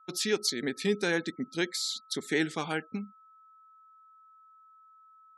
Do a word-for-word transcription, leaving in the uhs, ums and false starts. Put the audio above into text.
provoziert sie mit hinterhältigen Tricks zu Fehlverhalten